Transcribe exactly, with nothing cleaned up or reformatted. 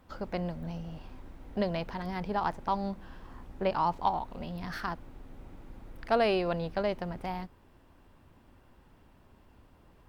คือเป็นหนึ่งในหนึ่งในพนักงานที่เราอาจจะต้องเลย์ออฟออกอะไรเงี้ยค่ะก็เลยวันนี้ก็เลยจะมาแจ้ง